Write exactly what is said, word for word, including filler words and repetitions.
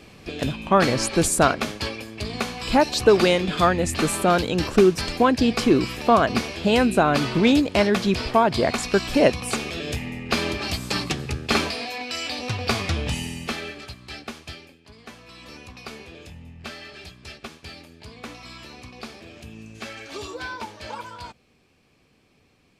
and harness the sun. Catch the Wind, Harness the Sun includes twenty-two fun, hands-on green energy projects for kids.